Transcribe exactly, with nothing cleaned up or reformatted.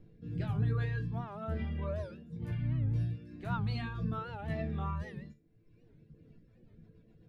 Got me with one word, got me out my mind.